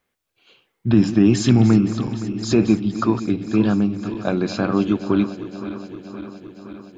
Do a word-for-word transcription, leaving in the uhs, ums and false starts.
Desde ese momento se dedicó enteramente al desarrollo político.